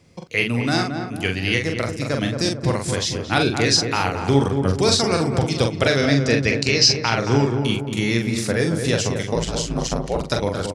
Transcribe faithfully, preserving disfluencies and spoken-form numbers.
en una, yo diría que prácticamente profesional, que es Ardour. ¿Nos puedes hablar un poquito brevemente de qué es Ardour y qué diferencias o qué cosas nos aporta con respecto